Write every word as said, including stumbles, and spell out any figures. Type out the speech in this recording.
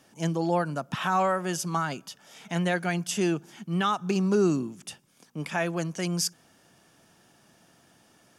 in the Lord and the power of his might. And they're going to not be moved, okay, when things